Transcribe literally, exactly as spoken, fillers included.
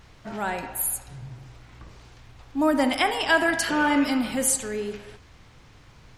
writes, "More than any other time in history,